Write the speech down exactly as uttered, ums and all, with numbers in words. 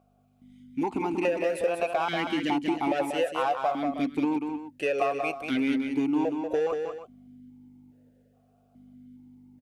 मुख्यमंत्री हेमंत सोरेन ने कहा है कि जाति आवासीय आय प्रमाण पत्रों के लंबित आवेदनों को